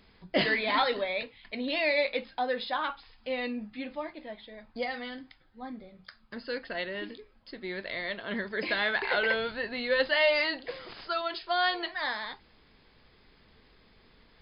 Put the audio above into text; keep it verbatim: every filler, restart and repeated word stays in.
dirty alleyway, and here it's other shops and beautiful architecture. Yeah, man. London. I'm so excited to be with Erin on her first time out of the U S A. It's so much fun.